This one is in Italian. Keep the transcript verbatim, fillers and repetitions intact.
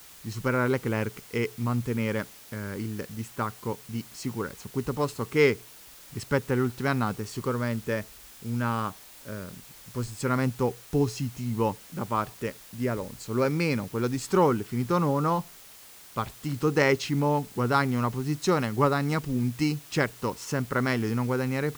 di superare Leclerc e mantenere eh, il distacco di sicurezza. Un quinto posto che rispetto alle ultime annate è sicuramente una, eh, un posizionamento positivo da parte di Alonso. Lo è meno quello di Stroll, finito nono, partito decimo, guadagna una posizione, guadagna punti, certo sempre meglio di non guadagnare